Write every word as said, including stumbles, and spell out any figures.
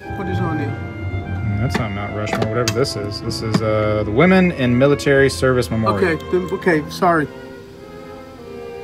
What is on it? That's not Mount Rushmore, whatever this is. This is uh, the Women in Military Service Memorial. Okay, okay, sorry.